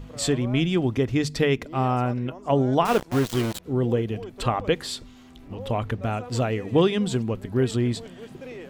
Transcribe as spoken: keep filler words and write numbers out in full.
City Media. We'll get his take on a lot of Grizzlies-related topics. We'll talk about Zaire Williams and what the Grizzlies